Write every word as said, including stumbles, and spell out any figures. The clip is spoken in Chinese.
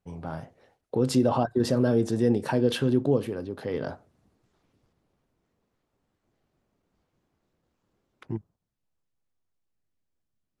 明白。国籍的话，就相当于直接你开个车就过去了就可以了。嗯，